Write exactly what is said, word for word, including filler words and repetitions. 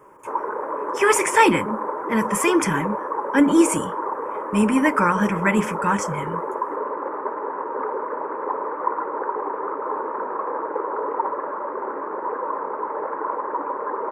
He was excited, and at the same time, uneasy. Maybe the girl had already forgotten him.